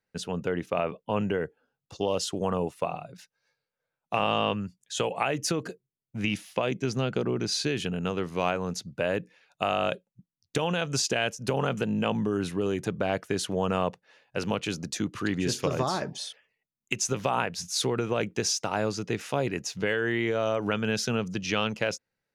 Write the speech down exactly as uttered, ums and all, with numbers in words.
minus one thirty-five, under plus one oh five. Um, so I took the fight does not go to a decision, another violence bet. Uh, don't have the stats, don't have the numbers really to back this one up as much as the two previous Just fights. The vibes. It's the vibes. It's sort of like the styles that they fight. It's very uh, reminiscent of the John Cast.